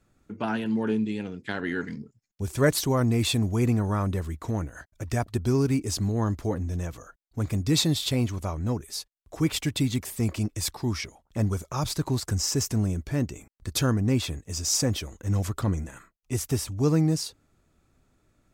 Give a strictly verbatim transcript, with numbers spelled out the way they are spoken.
buying more to Indiana than Kyrie Irving would. With threats to our nation waiting around every corner, adaptability is more important than ever. When conditions change without notice, quick strategic thinking is crucial. And with obstacles consistently impending, determination is essential in overcoming them. It's this willingness